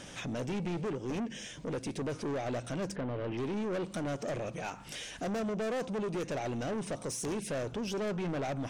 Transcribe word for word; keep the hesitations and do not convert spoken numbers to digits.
حمادي ببلغين والتي تبث على قناة كندا الجيري والقناة الرابعة. أما مباراة بلدية العلمة وفاق الصيف فتجرى بملعب